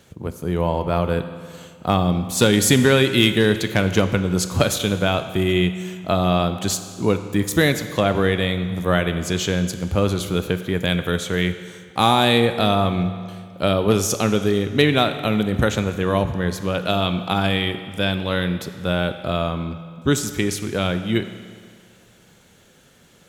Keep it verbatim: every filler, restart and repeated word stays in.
with you all about it. Um, so you seem really eager to kind of jump into this question about the uh, just what the experience of collaborating with a variety of musicians and composers for the fiftieth anniversary. I um, uh, was under the maybe not under the impression that they were all premieres, but um, I then learned that um, Bruce's piece, uh, you.